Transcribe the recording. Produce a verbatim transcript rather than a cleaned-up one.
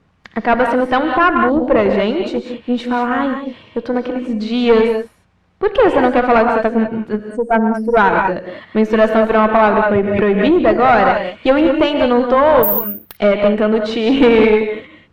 acaba sendo até um tabu pra gente. A gente fala, ai, eu tô naqueles dias. Por que você não quer falar que você tá, com, você tá menstruada? Menstruação virou uma palavra proibida agora? E eu entendo, não tô é, tentando te...